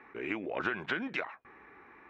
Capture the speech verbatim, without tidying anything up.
给我认真点儿。